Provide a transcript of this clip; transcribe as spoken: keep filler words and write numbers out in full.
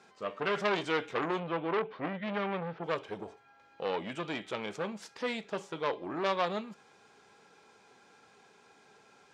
자, 그래서 이제 결론적으로 불균형은 해소가 되고 어, 유저들 입장에선 스테이터스가 올라가는